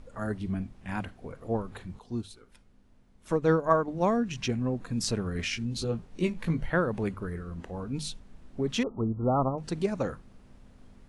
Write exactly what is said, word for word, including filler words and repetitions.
argument adequate or conclusive, for there are large general considerations of incomparably greater importance which it leaves out altogether.